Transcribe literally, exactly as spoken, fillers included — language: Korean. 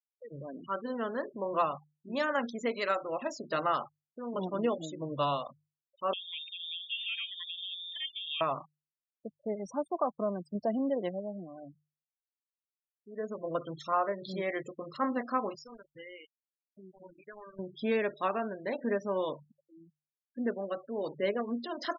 받으면은 뭔가 미안한 기색이라도 할 수 있잖아. 그런 거 전혀 없이 뭔가 받... 그치, 사수가 그러면 진짜 힘들지, 회사 생활. 그래서 뭔가 좀 다른 기회를 조금 탐색하고 있었는데, 뭐 이런 기회를 받았는데, 그래서, 근데 뭔가 또 내가 엄청 찾던